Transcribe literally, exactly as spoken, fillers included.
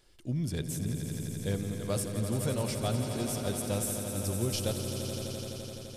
umsetzen, ähm, was insofern auch spannend ist, als dass sowohl Stadt